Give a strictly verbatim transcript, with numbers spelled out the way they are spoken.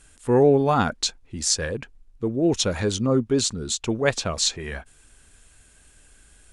For all that, he said, the water has no business to wet us here.